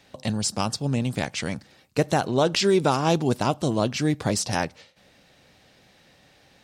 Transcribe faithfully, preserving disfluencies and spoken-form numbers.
and responsible manufacturing. Get that luxury vibe without the luxury price tag.